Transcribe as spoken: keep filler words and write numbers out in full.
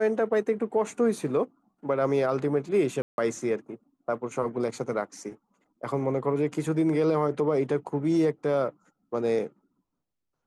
কয়েনটা পাইতে একটু কষ্ট হয়েছিল, বাট আমি আলটিমেটলি এসে পাইছি আর কি। তারপর সবগুলো একসাথে রাখছি। এখন মনে করো যে কিছুদিন গেলে হয়তো বা এটা খুবই একটা মানে